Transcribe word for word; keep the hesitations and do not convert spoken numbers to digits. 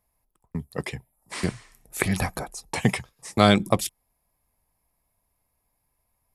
Okay. Ja. Vielen Dank, Götz. Danke. Nein, absolut.